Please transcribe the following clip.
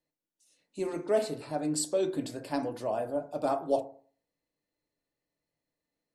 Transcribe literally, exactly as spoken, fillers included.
He regretted having spoken to the camel driver about what